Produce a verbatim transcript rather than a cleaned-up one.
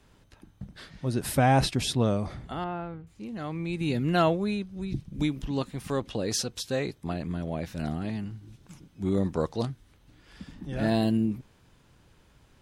Was it fast or slow? Uh, you know, medium. No, we we we were looking for a place upstate, my my wife and I, and we were in Brooklyn. Yeah. And